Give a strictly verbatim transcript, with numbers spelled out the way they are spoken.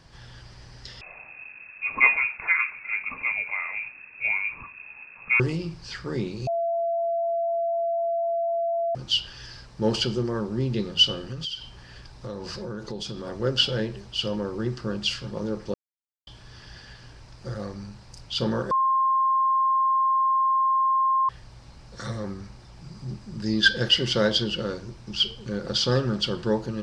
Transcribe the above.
thirty-three. Most of them are reading assignments of articles on my website. Some are reprints from other places. Um, some are um, these exercises, uh, assignments are broken